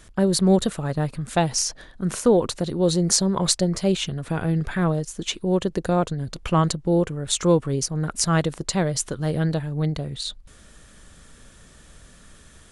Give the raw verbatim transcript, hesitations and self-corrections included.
I was mortified, I confess, and thought that it was in some ostentation of her own powers that she ordered the gardener to plant a border of strawberries on that side of the terrace that lay under her windows.